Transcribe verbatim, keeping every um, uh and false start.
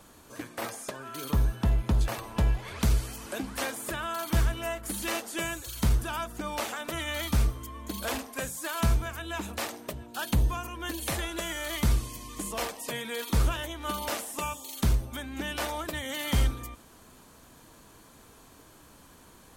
انت سامع لك سجن دافي وحنين، انت سامع لحظ اكبر من سنين، صوتي للخيمة وصل من الونين.